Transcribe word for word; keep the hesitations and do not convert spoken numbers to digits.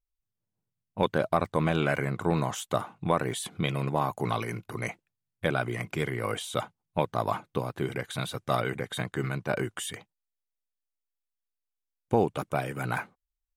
Ote Arto Mellerin runosta Varis minun vaakunalintuni, Elävien kirjoissa, Otava tuhatyhdeksänsataayhdeksänkymmentäyksi. Poutapäivänä